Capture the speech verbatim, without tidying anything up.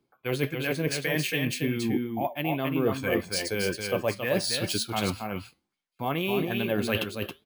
There's a, there's, there's an expansion, expansion to, to all, any number, any number of things, to, to stuff like this, this, which is kind of kind of funny, funny and then there's like there's like